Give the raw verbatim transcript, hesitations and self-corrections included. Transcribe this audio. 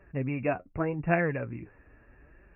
Maybe he got plain tired of you.